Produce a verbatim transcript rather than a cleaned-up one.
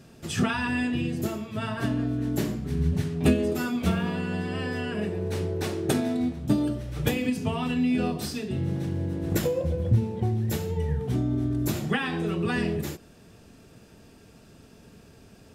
Try and ease my mind, ease my mind. A baby's born in New York City, wrapped in a blanket.